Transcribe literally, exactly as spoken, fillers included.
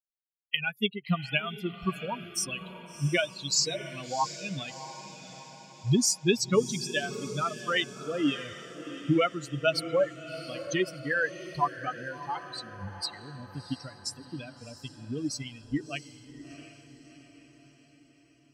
And I think it comes down to performance. Like you guys just said when I walked in, like this this coaching staff is not afraid to play you whoever's the best player. Like Jason Garrett talked about meritocracy this year, and I think he tried to stick to that, but I think you're really seeing it here. Like